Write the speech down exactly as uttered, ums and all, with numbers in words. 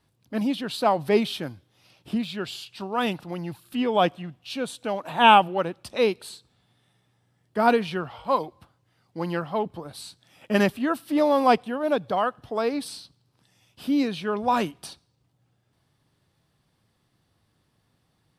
Man, He's your salvation. He's your strength when you feel like you just don't have what it takes. God is your hope when you're hopeless. And if you're feeling like you're in a dark place, He is your light.